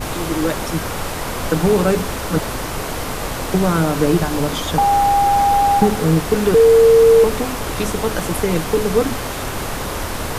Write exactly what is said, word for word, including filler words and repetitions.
دلوقتي. طب هو قريب هو بعيد عن مدار الشمس، يعني كل صفاته في صفات أساسية لكل برج